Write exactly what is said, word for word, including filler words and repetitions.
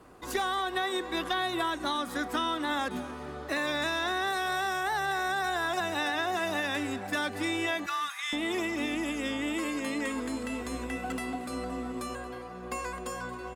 جانی به غیر از آستانت ای تکیه گاهی